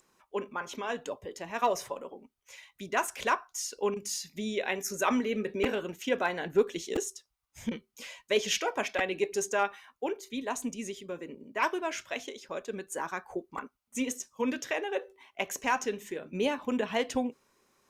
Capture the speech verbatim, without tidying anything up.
und manchmal doppelte Herausforderungen. Wie das klappt und wie ein Zusammenleben mit mehreren Vierbeinern wirklich ist, hm. welche Stolpersteine gibt es da und wie lassen die sich überwinden? Darüber spreche ich heute mit Sarah Kopmann. Sie ist Hundetrainerin, Expertin für mehr Hundehaltung